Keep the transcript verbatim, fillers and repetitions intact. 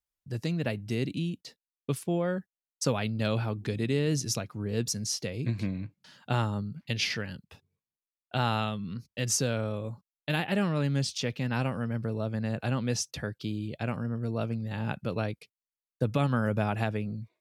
the thing that I did eat before, so I know how good it is, is like ribs and steak, mm-hmm. um, and shrimp. Um, and so, and I, I don't really miss chicken. I don't remember loving it. I don't miss turkey. I don't remember loving that. But like the bummer about having